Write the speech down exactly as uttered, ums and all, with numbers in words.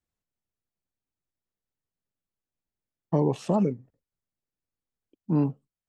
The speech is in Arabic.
هو فعلا. مم.